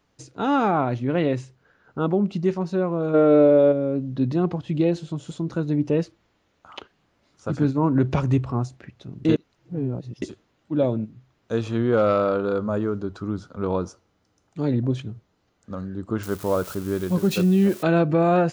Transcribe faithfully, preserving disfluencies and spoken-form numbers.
Ah, j'ai eu Reyes. Un bon petit défenseur euh, de D un portugais, soixante-treize de vitesse. Ça il fait... peut se vendre. Le Parc des Princes, putain. Et... Euh, c'est... Oula, on... Et j'ai eu euh, le maillot de Toulouse, le rose. Ouais, il est beau celui-là. Donc du coup, je vais pouvoir attribuer les on deux. On continue à la base.